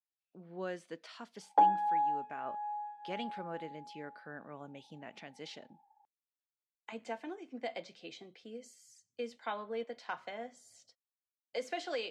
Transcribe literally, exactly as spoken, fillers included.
was the toughest thing for you about getting promoted into your current role and making that transition? I definitely think the education piece is probably the toughest, especially